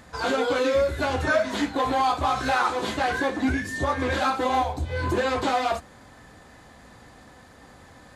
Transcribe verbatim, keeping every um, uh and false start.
Alors que les gens très visibles comme moi à Pabla, quand tu t'as fait lyrics, soit mes lavants, les